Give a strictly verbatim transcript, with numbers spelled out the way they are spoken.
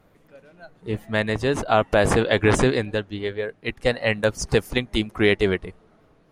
If managers are passive-aggressive in their behavior, it can end up stifling team creativity.